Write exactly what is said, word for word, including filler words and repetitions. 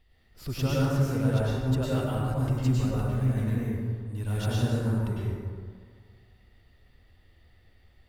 सुशांत राजपूतच्या आत्महत्येची बातमी ऐकल्याने निराशाजनक होते.